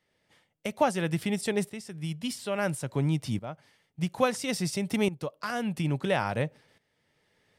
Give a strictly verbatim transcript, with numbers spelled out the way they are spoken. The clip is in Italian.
È quasi la definizione stessa di dissonanza cognitiva di qualsiasi sentimento antinucleare